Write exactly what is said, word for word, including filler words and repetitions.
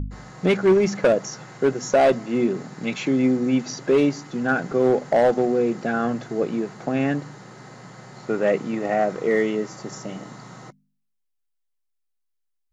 Make release cuts for the side view. Make sure you leave space. Do not go all the way down to what you have planned so that you have areas to sand.